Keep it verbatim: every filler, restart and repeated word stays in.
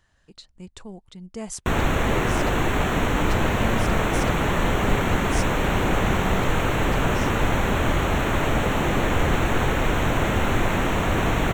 They talked in desperate haste.